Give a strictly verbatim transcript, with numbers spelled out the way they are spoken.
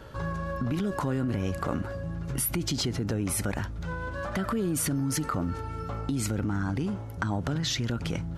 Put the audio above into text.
Bilo kojom rekom stići ćete do izvora. Tako je i sa muzikom. Izvor mali, a obale široke.